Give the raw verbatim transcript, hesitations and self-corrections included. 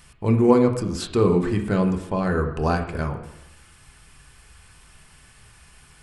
On going up to the stove, he found the fire black out.